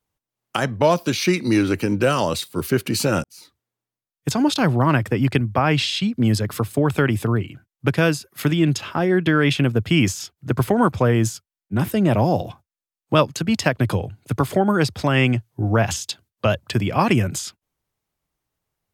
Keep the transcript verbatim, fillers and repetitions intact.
I bought the sheet music in Dallas for fifty cents. It's almost ironic that you can buy sheet music for four dollars and thirty-three cents because for the entire duration of the piece, the performer plays nothing at all. Well, to be technical, the performer is playing rest, but to the audience,